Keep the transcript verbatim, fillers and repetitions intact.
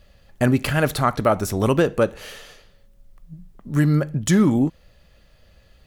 And we kind of talked about this a little bit, but rem- do